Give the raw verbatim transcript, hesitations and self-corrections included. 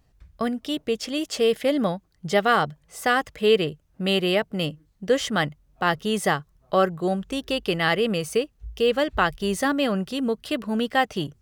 उनकी पिछली छह फिल्मों जवाब, सात फेरे, मेरे अपने, दुश्मन, पाकीज़ा और गोमती के किनारे में से केवल पाकीज़ा में उनकी मुख्य भूमिका थी।